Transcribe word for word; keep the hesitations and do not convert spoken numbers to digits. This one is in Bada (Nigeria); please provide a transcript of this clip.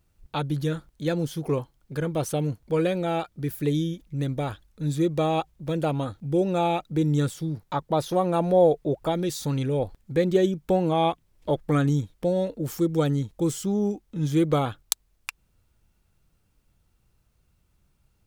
Abidjan, Yamoussoukro, Grand-Bassam, Bolenga Befleyi Nemba, Nzoueba Bandama, Bonga Beniansou, Akpasouanga Mo Okame Sonilor, Bendiayi Ponga Okplani, Pon Ufuebuani, Kossou Nzoueba.